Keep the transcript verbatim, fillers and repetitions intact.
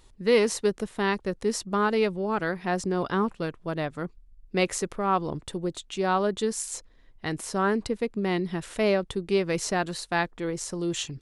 This, with the fact that this body of water has no outlet whatever, makes a problem to which geologists and scientific men have failed to give a satisfactory solution.